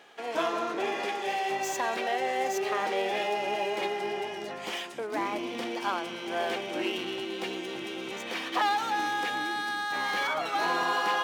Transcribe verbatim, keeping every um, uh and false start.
Summer's coming, riding on the breeze.